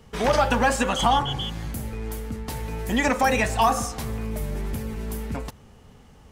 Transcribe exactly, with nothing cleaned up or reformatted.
But what about the rest of us, huh? And you're gonna fight against us?